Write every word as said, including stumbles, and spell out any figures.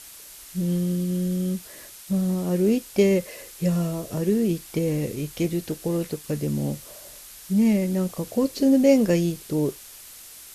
うーん。まあ、歩いて、いや、歩いて行けるところとかでも、ねえ、なんか交通の便がいいと